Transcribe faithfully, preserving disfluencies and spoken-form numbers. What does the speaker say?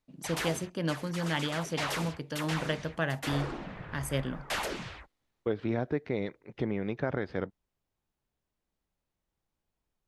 ¿Se te hace que no funcionaría o sería como que todo un reto para ti hacerlo? Pues fíjate que, que mi única reserva